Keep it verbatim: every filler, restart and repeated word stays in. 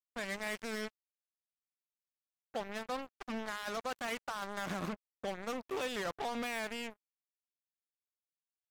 แต่ยังไงคือผมยังต้องทำงานแล้วก็ใช้ตังค์นะครับผมต้องช่วยเหลือพ่อแม่ที่